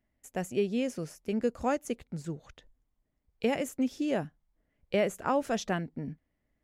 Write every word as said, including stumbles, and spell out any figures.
dass ihr Jesus, den Gekreuzigten, sucht. Er ist nicht hier. Er ist auferstanden.